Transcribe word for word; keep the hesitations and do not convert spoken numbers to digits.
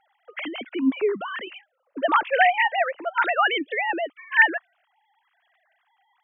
connecting to your body. The mantra that I have every time I go on Instagram is I'm